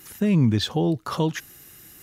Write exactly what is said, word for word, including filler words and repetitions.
thing, this whole culture